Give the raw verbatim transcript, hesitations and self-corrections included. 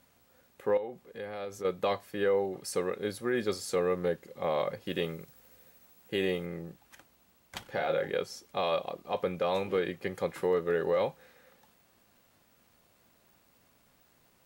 probe. It has a dark field. It's really just a ceramic uh, heating heating pad, I guess, uh, up and down, but you can control it very well.